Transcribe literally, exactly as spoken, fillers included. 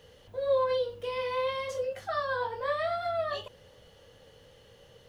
โอ้ยแกฉันเขินนะ